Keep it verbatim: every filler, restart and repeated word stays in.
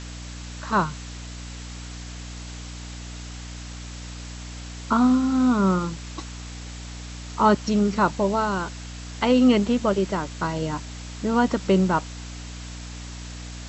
ค่ะอ่า อ๋อจริงค่ะเพราะว่าไอ้เงินที่บริจาคไปอ่ะไม่ว่าจะเป็นแบบ